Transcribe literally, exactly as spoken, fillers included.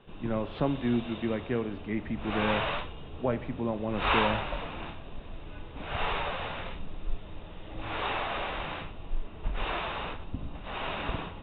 You know, some dudes would be like, yo, there's gay people there. White people don't want us there.